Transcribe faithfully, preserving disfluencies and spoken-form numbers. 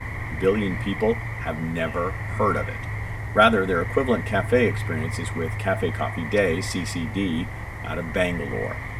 billion people have never heard of it. Rather, their equivalent cafe experience is with Cafe Coffee Day, C C D, out of Bangalore.